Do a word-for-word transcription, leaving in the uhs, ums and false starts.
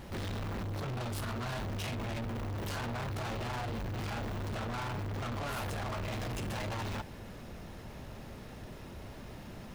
คนเราสามารถแข็งแรงทางร่างกายได้นะครับแต่ว่าบางคนอาจจะอ่อนแอทางจิตใจได้ครับ